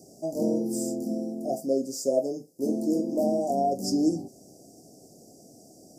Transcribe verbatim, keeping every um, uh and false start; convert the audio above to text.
F major seven, look at my G.